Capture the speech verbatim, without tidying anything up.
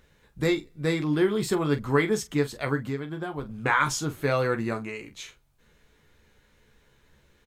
They they literally said one of the greatest gifts ever given to them was massive failure at a young age.